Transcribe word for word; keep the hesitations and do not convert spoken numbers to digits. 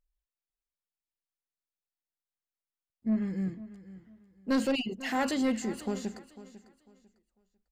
嗯嗯嗯，那所以他这些举措是